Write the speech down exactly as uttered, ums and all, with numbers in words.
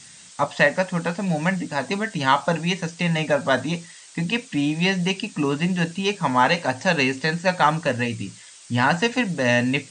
Upside का छोटा सा मूवमेंट दिखाती है, बट यहाँ पर भी ये सस्टेन नहीं कर पाती है क्योंकि प्रीवियस डे की क्लोजिंग जो थी एक हमारे एक अच्छा रेजिस्टेंस का काम कर रही थी। यहाँ से फिर निफ्टी